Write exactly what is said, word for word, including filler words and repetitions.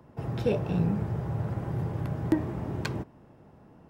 Kitten.